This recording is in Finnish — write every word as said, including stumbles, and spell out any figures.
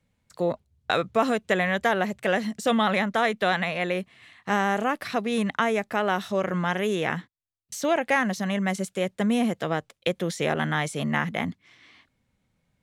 kun pahoittelen jo tällä hetkellä somalian taitoani, eli Rakhavin Ajakala Hormaria. Suora käännös on ilmeisesti, että miehet ovat etusijalla naisiin nähden.